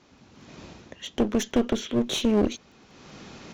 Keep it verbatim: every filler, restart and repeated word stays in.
чтобы что-то случилось.